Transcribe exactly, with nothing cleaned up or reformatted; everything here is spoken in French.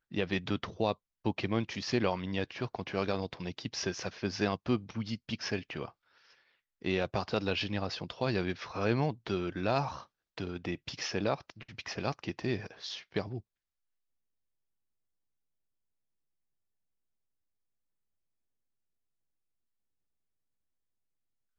Il y avait deux, trois Pokémon, tu sais, leurs miniatures, quand tu les regardes dans ton équipe, c'est- ça faisait un peu bouillie de pixels, tu vois. Et à partir de la génération trois, il y avait vraiment de l'art, de, des pixel art, du pixel art qui était euh, super beau.